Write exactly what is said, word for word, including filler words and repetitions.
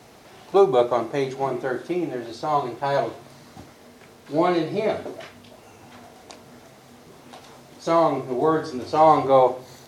Blue Book on page one thirteen, there's a song entitled One in Him. Song, the words in the song go,